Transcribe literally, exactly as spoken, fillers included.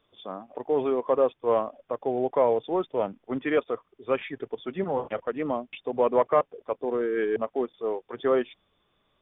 Прокуратура ходатайства такого лукавого свойства. В интересах защиты подсудимого необходимо, чтобы адвокат, который находится в противоречии